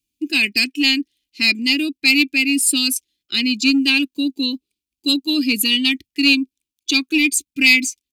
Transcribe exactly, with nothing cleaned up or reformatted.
कार्टांतल्यान habanero peri peri sauce आनी Jindal cocoa cocoa hazelnut cream chocolate spreads